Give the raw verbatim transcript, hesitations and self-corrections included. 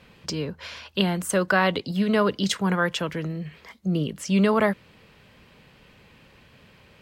do. And so, God, you know what each one of our children needs. You know what our